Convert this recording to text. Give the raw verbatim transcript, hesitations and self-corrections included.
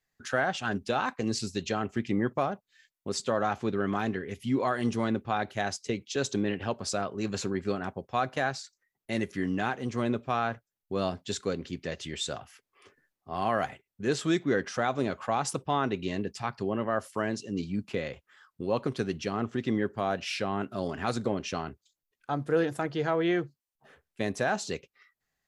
Trash. I'm Doc, and this is the John Freaking Muir Pod. Let's start off with a reminder. If you are enjoying the podcast, take just a minute, help us out, leave us a review on Apple Podcasts. And if you're not enjoying the pod, well, just go ahead and keep that to yourself. All right. This week, we are traveling across the pond again to talk to one of our friends in the U K. Welcome to the John Freaking Muir Pod, Sean Owen. How's it going, Sean? I'm brilliant. Thank you. How are you? Fantastic.